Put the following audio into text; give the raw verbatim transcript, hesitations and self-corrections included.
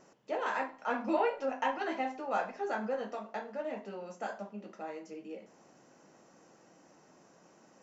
ya lah I'm I'm going to I'm gonna have to what because I'm gonna talk I'm gonna have to start talking to clients already eh